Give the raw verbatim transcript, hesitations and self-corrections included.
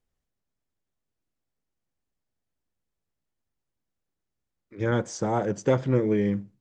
Yeah, it's sad. It's definitely